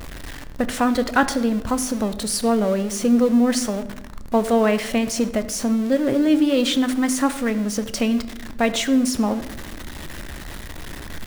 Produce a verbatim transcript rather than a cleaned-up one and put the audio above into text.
but found it utterly impossible to swallow a single morsel, although I fancied that some little alleviation of my suffering was obtained by chewing small